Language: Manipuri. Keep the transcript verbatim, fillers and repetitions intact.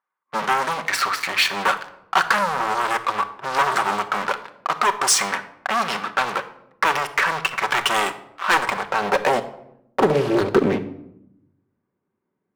building associationꯗ ꯑꯀꯟꯕ ꯋꯥꯔꯦꯞ ꯑꯃ ꯂꯧꯔꯕ ꯃꯇꯨꯡꯗ ꯑꯇꯣꯞꯄꯁꯤꯡꯅ ꯑꯩꯒꯤ ꯃꯇꯥꯡꯗ ꯀꯔꯤ ꯈꯟꯈꯤꯒꯗꯒꯦ ꯍꯥꯏꯕꯒꯤ ꯃꯇꯥꯡꯗ ꯑꯩ ꯄꯨꯛꯅꯤꯡ ꯂꯥꯡꯇꯛꯅꯩ꯫